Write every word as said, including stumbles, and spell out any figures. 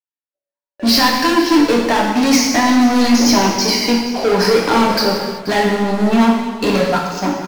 J'attends qu'il établisse un lien scientifique prouvé entre l'aluminium et les vaccins.